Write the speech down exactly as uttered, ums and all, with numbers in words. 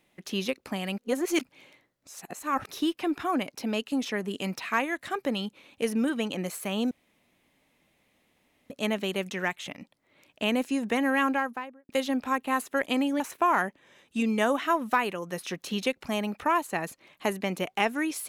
strategic planning, because this is that's our key component to making sure the entire company is moving in the same innovative direction. And if you've been around our Vibrant Vision podcast for any thus far, you know how vital the strategic planning process has been to every